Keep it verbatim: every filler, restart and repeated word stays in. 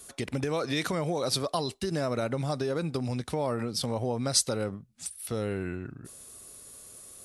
Men det, var, det kommer jag ihåg, alltså alltid när jag var där, de hade, jag vet inte om hon är kvar som var hovmästare för